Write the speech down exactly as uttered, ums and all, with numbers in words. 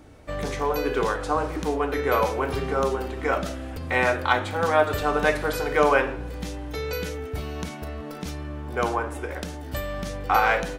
controlling the door, telling people when to go, when to go, when to go. And I turn around to tell the next person to go and no one's there. I